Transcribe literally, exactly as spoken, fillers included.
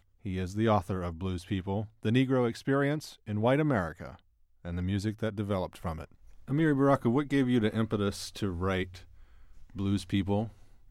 He is the author of Blues People, The Negro Experience in White America, and the music that developed from it. Amiri Baraka, what gave you the impetus to write Blues People?